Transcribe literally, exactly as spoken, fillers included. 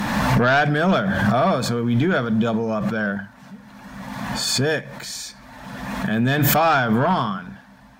Brad Miller. Oh, so we do have a double up there. Six. And then five, Ron.